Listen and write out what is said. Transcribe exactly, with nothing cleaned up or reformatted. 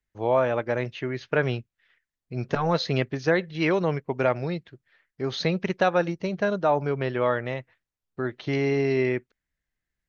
Vó, ela garantiu isso pra mim. Então, assim, apesar de eu não me cobrar muito, eu sempre estava ali tentando dar o meu melhor, né? Porque